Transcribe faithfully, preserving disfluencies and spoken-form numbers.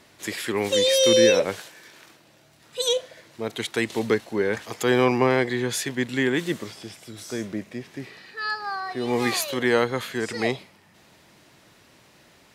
v těch filmových studiách. Martoš tady pobekuje. A to je normálně, když asi bydlí lidi, prostě jsou tady byty v těch filmových studiách a firmy.